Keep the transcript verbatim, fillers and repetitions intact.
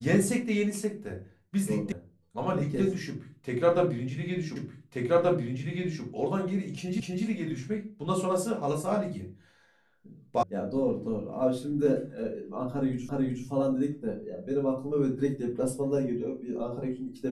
Yensek de yenilsek de biz ligde ama ligde düşüp tekrardan birinci lige düşüp tekrardan birinci lige düşüp oradan geri ikinci ikinci lige düşmek bundan sonrası halı saha ligi. Ya doğru doğru. Abi şimdi e, Ankara Gücü, Ankara Gücü falan dedik de ya benim aklıma böyle direkt deplasmanlar geliyor. Bir Ankara Gücü'nün iki